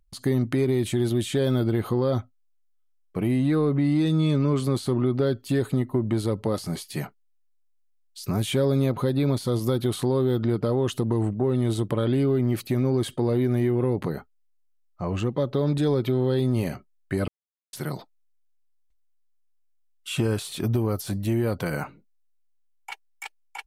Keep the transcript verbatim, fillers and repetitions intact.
Российская империя чрезвычайно дряхла. При ее убиении нужно соблюдать технику безопасности. Сначала необходимо создать условия для того, чтобы в бойню за проливы не втянулась половина Европы, а уже потом делать в войне первый выстрел. Часть двадцать девятая.